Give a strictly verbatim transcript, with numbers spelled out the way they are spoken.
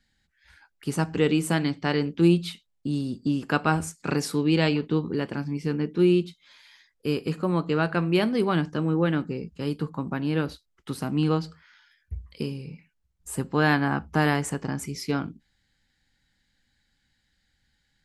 Quizás priorizan estar en Twitch y, y capaz resubir a YouTube la transmisión de Twitch. Eh, es como que va cambiando y bueno, está muy bueno que, que ahí tus compañeros, tus amigos, eh, se puedan adaptar a esa transición.